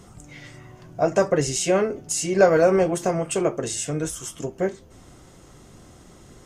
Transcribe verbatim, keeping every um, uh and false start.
Alta precisión, sí, la verdad me gusta mucho la precisión de estos troopers.